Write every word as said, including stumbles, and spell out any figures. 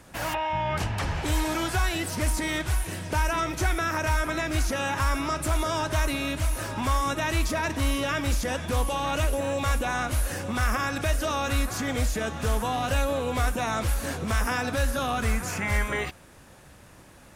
این روزا هیچ کسی برام که محرم نمیشه، اما تو مادری مادری کردی همیشه. دوباره اومدم محل بذاری چی میشه، دوباره اومدم محل بذاری چی میشه.